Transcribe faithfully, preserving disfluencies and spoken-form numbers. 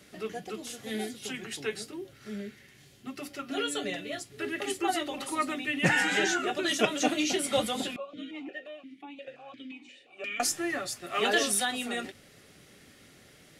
do, do, do czyjegoś tekstu, mhm. no to wtedy... No rozumiem, ja w jakiś sposób odkładam pieniędzy. Wiesz, ja podejrzewam, że oni się zgodzą, tylko no, gdyby fajnie by było to mieć... Jasne, jasne. Ale ja też zanim...